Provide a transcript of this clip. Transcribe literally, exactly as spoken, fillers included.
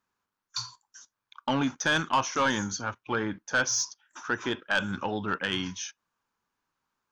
Only ten Australians have played Test cricket at an older age.